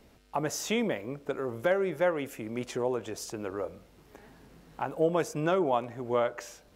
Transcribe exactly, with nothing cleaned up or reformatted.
I'm assuming that there are very, very few meteorologists in the room, and almost no one who works